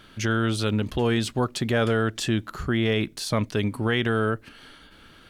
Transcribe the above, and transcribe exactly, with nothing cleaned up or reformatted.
Managers and employees work together to create something greater